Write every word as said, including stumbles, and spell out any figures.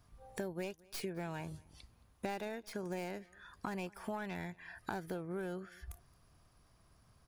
the wick to ruin. Better to live on a corner of the roof